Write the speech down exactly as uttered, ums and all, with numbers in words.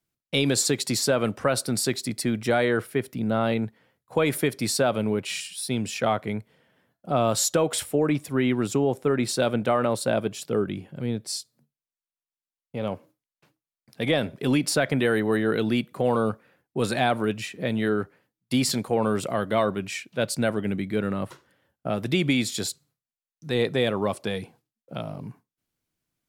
Amos sixty-seven, Preston sixty-two, Jair fifty-nine, Quay fifty-seven, which seems shocking. Uh, Stokes forty-three, Rasul thirty-seven, Darnell Savage thirty. I mean, it's, you know, again, elite secondary where your elite corner was average and your decent corners are garbage. That's never going to be good enough. Uh, the D Bs just, they they had a rough day. Um,